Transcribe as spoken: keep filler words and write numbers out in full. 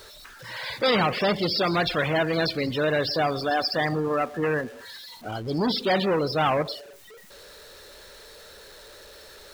Anyhow, thank you so much for having us. We enjoyed ourselves last time we were up here. And uh, the new schedule is out.